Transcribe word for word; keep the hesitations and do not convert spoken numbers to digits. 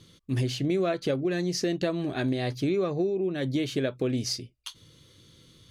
Mheshimiwa Kyagulanyi Ssentamu ameachiliwa huru na jeshi la polisi.